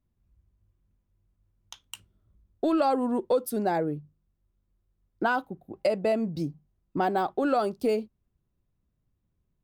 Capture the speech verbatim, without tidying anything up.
Ụlọ ruru otu narị n'akụkụ ebe m bi, mana ụlọ nke